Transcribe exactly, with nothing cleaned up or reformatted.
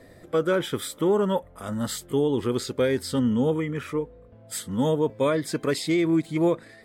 подальше в сторону, а на стол уже высыпается новый мешок. Снова пальцы просеивают его,